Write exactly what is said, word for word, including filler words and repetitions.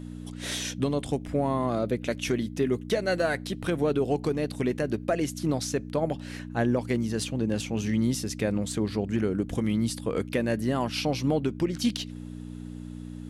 Dans notre point avec l'actualité, le Canada qui prévoit de reconnaître l'État de Palestine en septembre à l'Organisation des Nations Unies. C'est ce qu'a annoncé aujourd'hui le, le Premier ministre canadien. Un changement de politique